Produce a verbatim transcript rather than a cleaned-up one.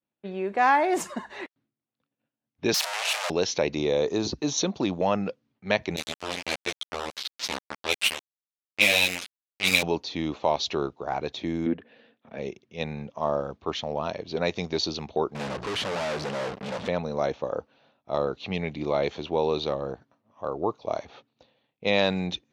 you guys. This list idea is is simply one mechanism and being able to foster gratitude uh, in our personal lives. And I think this is important in our personal lives and our you know, family life, our our community life, as well as our our work life. And